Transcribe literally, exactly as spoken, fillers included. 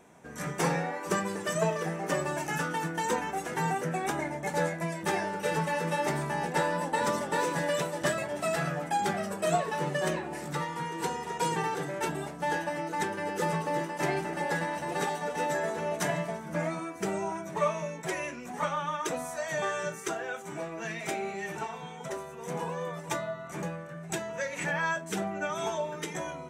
They had to know you